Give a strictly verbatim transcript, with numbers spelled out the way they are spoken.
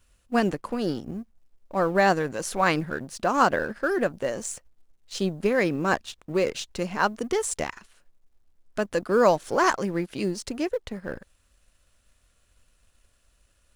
When the Queen, or rather the swineherd's daughter, heard of this, she very much wished to have the distaff, but the girl flatly refused to give it to her.